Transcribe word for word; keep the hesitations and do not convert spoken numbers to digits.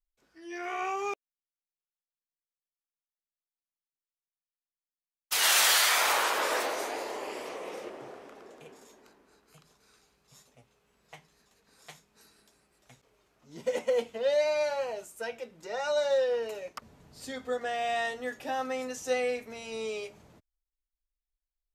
No! Yeah! Psychedelic! Superman, you're coming to save me!